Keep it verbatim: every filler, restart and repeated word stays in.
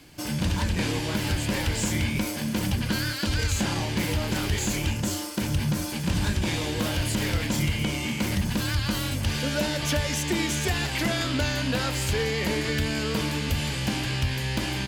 Tasty sacrament of sin.